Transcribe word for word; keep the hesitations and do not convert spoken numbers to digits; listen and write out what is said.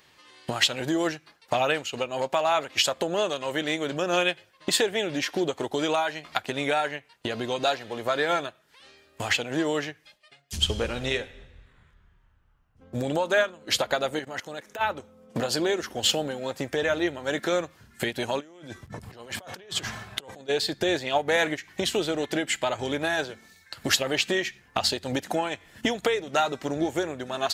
No Hashtag de hoje, falaremos sobre a nova palavra que está tomando a nova língua de Banânia e servindo de escudo à crocodilagem, à quilingagem e à bigodagem bolivariana. No Hashtag de hoje, soberania. O mundo moderno está cada vez mais conectado. Brasileiros consomem um anti-imperialismo americano feito em Hollywood. Jovens patrícios trocam D S Ts em albergues em suas Eurotrips para a Polinésia. Os travestis aceitam Bitcoin e um peido dado por um governo de uma nação